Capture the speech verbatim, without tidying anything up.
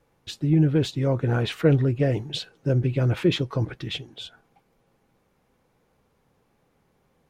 The university organised friendly games, then began official competitions.